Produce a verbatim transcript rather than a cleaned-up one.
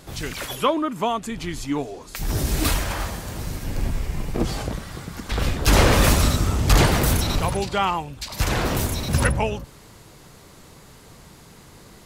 Zone advantage is yours. Double down. Triple.